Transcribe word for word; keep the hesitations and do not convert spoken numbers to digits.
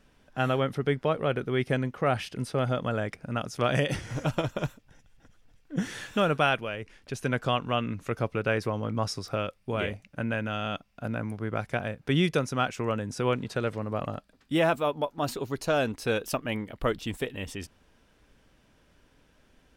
and I went for a big bike ride at the weekend and crashed, and so I hurt my leg, and that's about it. Not in a bad way, just in I can't run for a couple of days while my muscles hurt way, yeah. and then uh, and then we'll be back at it. But you've done some actual running, so why don't you tell everyone about that? Yeah, have, uh, my, my sort of return to something approaching fitness is